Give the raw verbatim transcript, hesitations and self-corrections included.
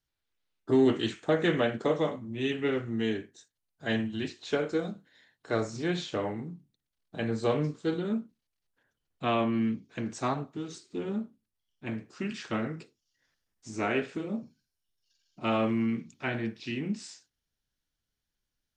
Gut, ich packe meinen Koffer und nehme mit einen Lichtschalter, Rasierschaum, eine Sonnenbrille, ähm, eine Zahnbürste, einen Kühlschrank, Seife, ähm, eine Jeans.